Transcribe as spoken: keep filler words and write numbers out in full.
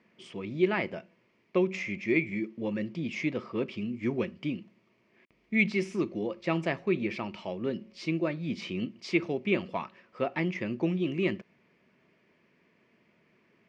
所依赖的都取决于我们地区的和平与稳定。预计四国将在会议上讨论新冠疫情、气候变化和安全供应链等。